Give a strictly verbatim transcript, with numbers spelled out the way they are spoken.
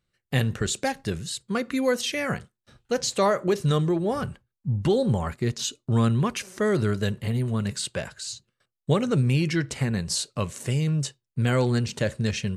And perspectives might be worth sharing. Let's start with number one. Bull markets run much further than anyone expects. One of the major tenets of famed Merrill Lynch technician